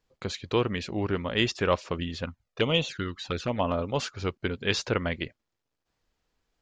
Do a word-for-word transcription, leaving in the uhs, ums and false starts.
hakkaski tormis uurima Eesti rahvaviise. Tema eeskujuks sai samal ajal Moskvas õppinud Ester Mägi.